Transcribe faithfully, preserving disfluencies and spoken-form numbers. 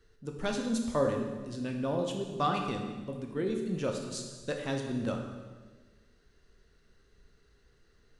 The President's pardon is an acknowledgement by him of the grave injustice that has been done.